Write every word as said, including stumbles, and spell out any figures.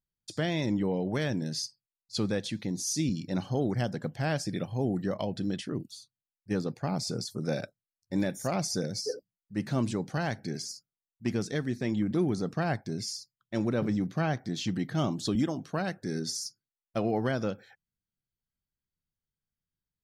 expand your awareness so that you can see and hold, have the capacity to hold your ultimate truths. There's a process for that. And that process becomes your practice, because everything you do is a practice, and whatever you practice, you become. So you don't practice, or rather,